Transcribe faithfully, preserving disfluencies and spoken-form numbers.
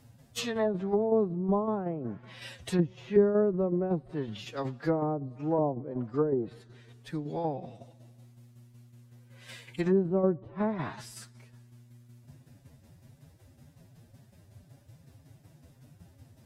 as well as mine to share the message of God's love and grace to all. It is our task